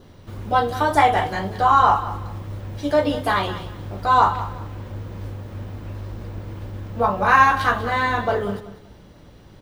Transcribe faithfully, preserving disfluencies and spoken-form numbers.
บอลเข้าใจแบบนั้นก็พี่ก็ดีใจแล้วก็หวังว่าครั้งหน้าบอลลูน